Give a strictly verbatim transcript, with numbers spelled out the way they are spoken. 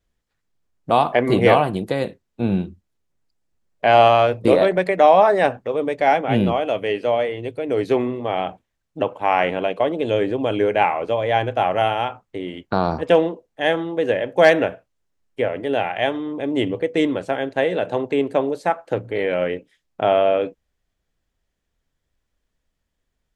Đó Em thì đó là hiểu. những cái ừ, À, thì đối với mấy cái đó nha, đối với mấy cái mà anh ừ, nói là về do những cái nội dung mà độc hại hoặc là có những cái nội dung mà lừa đảo do a i nó tạo ra á, thì nói à, chung em bây giờ em quen rồi, kiểu như là em em nhìn một cái tin mà sao em thấy là thông tin không có xác thực, rồi ờ,